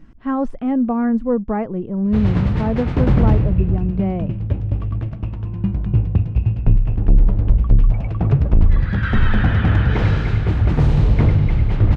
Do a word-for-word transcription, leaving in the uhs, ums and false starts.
House and barns were brightly illumined by the first light of the young day.